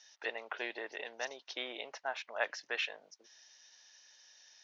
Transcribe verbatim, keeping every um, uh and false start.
been included in many key international exhibitions.